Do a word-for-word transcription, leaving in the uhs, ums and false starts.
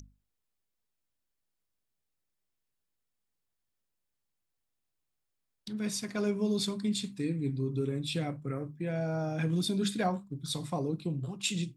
Vai ser aquela evolução que a gente teve do- durante a própria Revolução Industrial. O pessoal falou que um monte de